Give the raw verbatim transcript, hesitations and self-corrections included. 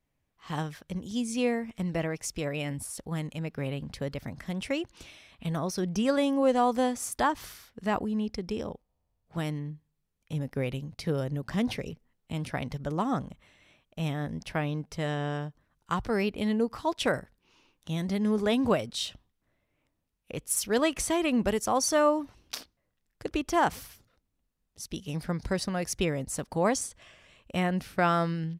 have an easier and better experience when immigrating to a different country, and also dealing with all the stuff that we need to deal when immigrating to a new country and trying to belong and trying to operate in a new culture and a new language. It's really exciting, but it's also could be tough. Speaking from personal experience, of course, and from